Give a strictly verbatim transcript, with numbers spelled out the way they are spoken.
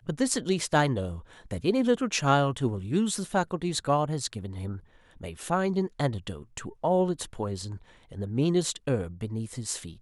But this at least I know, that any little child who will use the faculties God has given him may find an antidote to all its poison in the meanest herb beneath his feet.